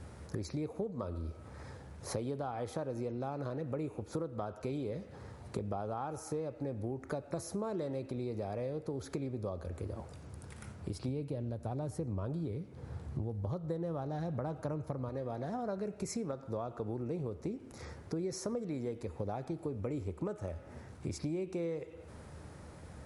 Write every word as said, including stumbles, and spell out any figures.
तो इसलिए खूब मांगी। सैयदा आयशा रज़ी अल्लाह अन्हा ने बड़ी खूबसूरत बात कही है कि बाज़ार से अपने बूट का तस्मा लेने के लिए जा रहे हो तो उसके लिए भी दुआ करके जाओ, इसलिए कि अल्लाह ताला से मांगिए, वो बहुत देने वाला है, बड़ा करम फरमाने वाला है। और अगर किसी वक्त दुआ कबूल नहीं होती तो ये समझ लीजिए कि खुदा की कोई बड़ी हिकमत है, इसलिए कि